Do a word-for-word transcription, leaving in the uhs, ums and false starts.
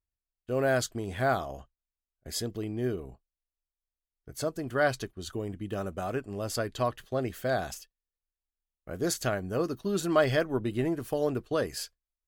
Don't ask me how. I simply knew that something drastic was going to be done about it unless I talked plenty fast. By this time, though, the clues in my head were beginning to fall into place.